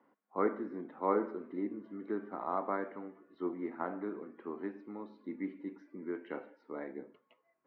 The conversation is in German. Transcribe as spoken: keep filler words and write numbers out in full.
Heute sind Holz- und Lebensmittelverarbeitung sowie Handel und Tourismus die wichtigsten Wirtschaftszweige.